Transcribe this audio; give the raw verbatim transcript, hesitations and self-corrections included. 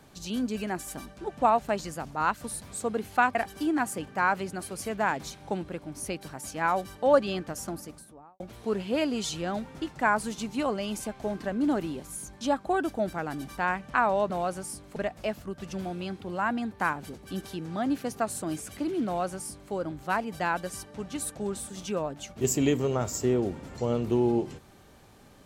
de indignação, no qual faz desabafos sobre fatos inaceitáveis na sociedade, como preconceito racial, orientação sexual, por religião e casos de violência contra minorias. De acordo com o parlamentar, a obra obra é fruto de um momento lamentável em que manifestações criminosas foram validadas por discursos de ódio. Esse livro nasceu quando